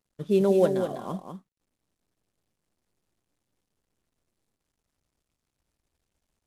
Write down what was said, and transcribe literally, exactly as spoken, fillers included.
ที่นู่นเหรอ